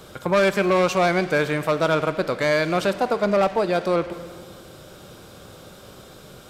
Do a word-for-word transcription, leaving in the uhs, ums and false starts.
¿Cómo decirlo suavemente sin faltar el respeto? Que nos está tocando la polla todo el...